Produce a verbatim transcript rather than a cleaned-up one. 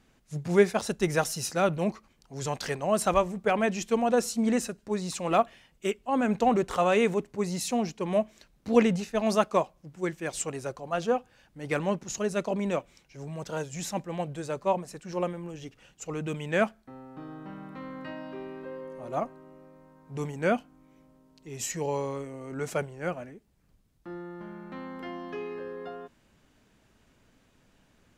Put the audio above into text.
Vous pouvez faire cet exercice-là, donc en vous entraînant, et ça va vous permettre justement d'assimiler cette position-là et en même temps de travailler votre position justement pour les différents accords. Vous pouvez le faire sur les accords majeurs, mais également sur les accords mineurs. Je vais vous montrer juste simplement deux accords, mais c'est toujours la même logique. Sur le Do mineur, voilà, Do mineur, et sur euh, le Fa mineur, allez.